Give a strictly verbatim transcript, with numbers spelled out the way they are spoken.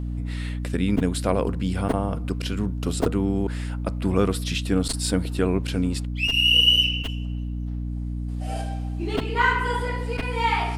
který neustále odbíhá dopředu, dozadu a tuhle roztříštěnost jsem chtěl přenést. Kdy k nám zase přijdeš?